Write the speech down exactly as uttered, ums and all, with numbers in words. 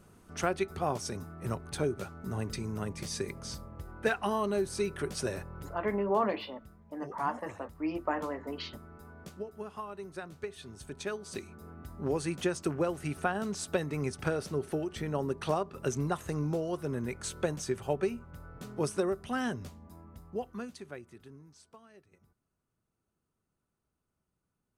Tragic passing in October nineteen ninety-six. There are no secrets there. It's under new ownership in the what process of revitalization. What were Harding's ambitions for Chelsea? Was he just a wealthy fan spending his personal fortune on the club as nothing more than an expensive hobby? Was there a plan? What motivated and inspired him?